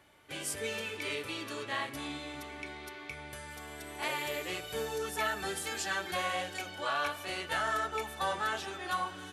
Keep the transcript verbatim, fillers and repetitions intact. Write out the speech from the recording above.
Biscuit et rideaux d'Annie. Elle épousa Monsieur Gimblette, coiffé d'un beau fromage blanc.